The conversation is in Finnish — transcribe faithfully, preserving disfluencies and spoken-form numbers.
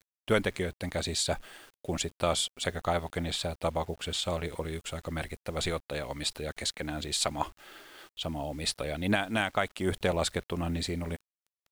työntekijöiden käsissä, kun sitten taas sekä Kaivokenissa että Abakuksessa oli, oli yksi aika merkittävä sijoittaja-omistaja, keskenään siis sama, sama omistaja. Niin nämä kaikki yhteenlaskettuna, niin siinä oli